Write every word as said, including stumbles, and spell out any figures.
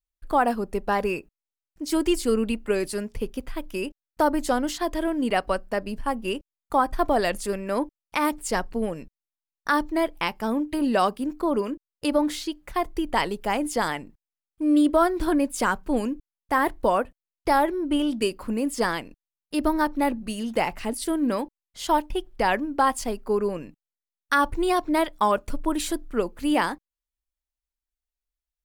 করা হতে পারে। যদি জরুরি প্রয়োজন থেকে থাকে তবে জনসাধারণ নিরাপত্তা বিভাগে কথা বলার জন্য এক চাপুন। আপনার অ্যাকাউন্টে লগ ইন করুন এবং শিক্ষার্থী তালিকায় যান। নিবন্ধনে চাপুন, তারপর টার্ম বিল দেখুনে যান এবং আপনার বিল দেখার জন্য সঠিক টার্ম বাছাই করুন। আপনি আপনার অর্থ পরিশোধ প্রক্রিয়া